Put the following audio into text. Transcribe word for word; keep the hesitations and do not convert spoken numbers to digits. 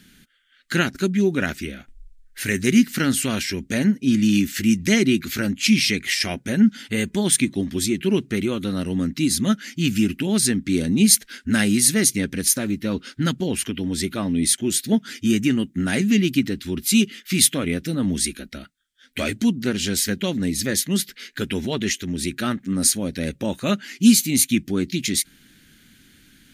Кратка биография. Фредерик Франсуа Шопен или Фридерик Францишек Шопен е полски композитор от периода на романтизма и виртуозен пианист, най-известният представител на полското музикално изкуство и един от най-великите творци в историята на музиката. Той поддържа световна известност като водещ музикант на своята епоха, истински поетически